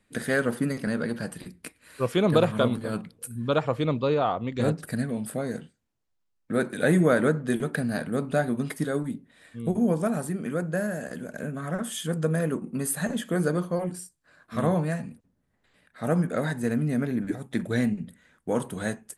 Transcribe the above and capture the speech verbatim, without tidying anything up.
تخيل رافينيا كان هيبقى جاب هاتريك. رافينا يا امبارح نهار كان ابيض. امبارح رافينا مضيع ميجا الواد هاتريك. كان هيبقى اون فاير. الواد، ايوه الواد الواد كان الواد ده جوان كتير قوي. مم. هو والله العظيم الواد ده، الواد... انا ما اعرفش الواد ده ماله، ما يستحقش كوره زي خالص. مم. حرام يعني. حرام يبقى واحد زي لامين يامال اللي بيحط جوان وارتوهات